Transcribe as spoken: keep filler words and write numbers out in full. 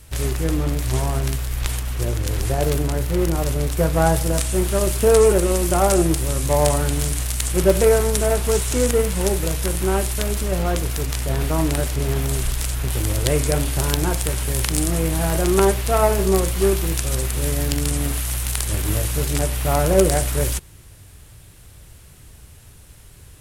Fisherman corn, that is my seed, not a week of I slept since those two little darlings were born. With the beer and dark whiskey, this whole blessed night, frankly hard to could stand on their pins. It's a real egg gum time, not the kissing. We had a much solid, most beautiful twin. And Missus met Charlie after